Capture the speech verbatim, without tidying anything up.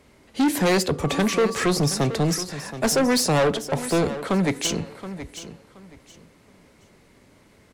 He faced a potential prison sentence as a result of the conviction.